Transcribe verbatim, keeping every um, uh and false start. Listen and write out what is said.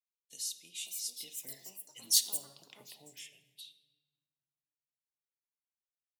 The species differ in skull proportions.